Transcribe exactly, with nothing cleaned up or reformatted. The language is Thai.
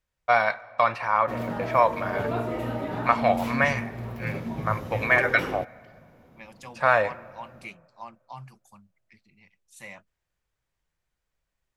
ว่าตอนเช้าเนี่ยมันจะชอบมามาหอมแม่อืมมาปลุกแม่แล้วกันหอมแมวเจ้าใช่ อ้อนอ้อนเก่งอ้อนอ้อนทุกคนไอ้เนี่ยแสบ